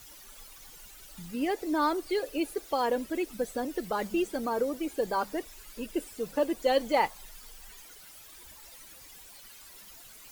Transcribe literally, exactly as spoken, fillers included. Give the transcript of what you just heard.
Vietnam च इस पारंपरिक बसंत बाड्ढी समारोह् दी सदाकत इक सुखद चरज ऐ।